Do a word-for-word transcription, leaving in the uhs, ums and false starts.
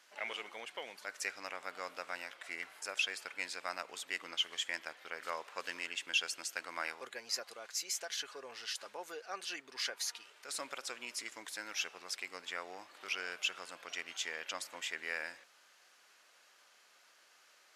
A możemy komuś pomóc. Akcja honorowego oddawania krwi zawsze jest organizowana u zbiegu naszego święta, którego obchody mieliśmy szesnastego maja. Organizator akcji, starszy chorąży sztabowy Andrzej Bruszewski. To są pracownicy i funkcjonariusze podlaskiego oddziału, którzy przychodzą podzielić się cząstką siebie